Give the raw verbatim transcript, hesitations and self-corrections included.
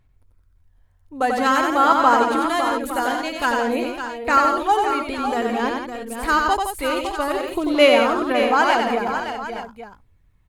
બજારમાં બાયજુના નુકસાનને કારણે ટાઉન હોલ મીટિંગ દરમિયાન સ્થાપક સ્ટેજ પર ખુલ્લેઆમ રડવા લાગ્યા.